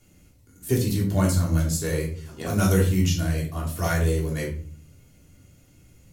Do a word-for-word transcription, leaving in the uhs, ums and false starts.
fifty-two points on Wednesday. Yeah. Another huge night on Friday when they